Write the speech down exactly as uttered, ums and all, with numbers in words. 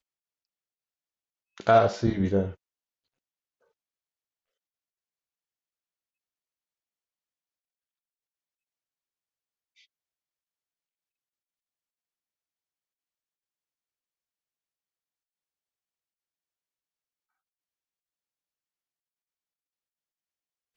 Ah, sí, mira.